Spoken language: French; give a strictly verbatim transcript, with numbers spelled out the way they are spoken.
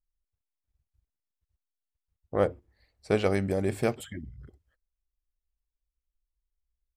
Ouais, ça j'arrive bien à les faire parce que